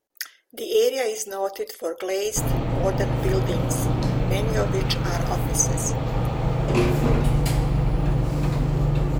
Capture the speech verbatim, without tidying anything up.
The area is noted for glazed, modern buildings, many of which are offices.